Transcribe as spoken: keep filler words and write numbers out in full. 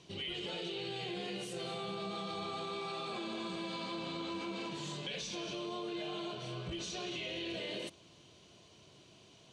Вечна доля, пиша є.